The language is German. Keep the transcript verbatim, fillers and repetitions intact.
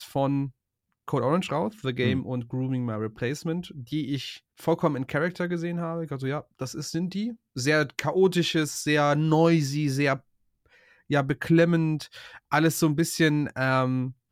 von Code Orange raus, The Game mhm. und Grooming My Replacement, die ich vollkommen in Character gesehen habe. Ich dachte so, ja, das ist, sind die. Sehr chaotisches, sehr noisy, sehr ja, beklemmend. Alles so ein bisschen, ähm,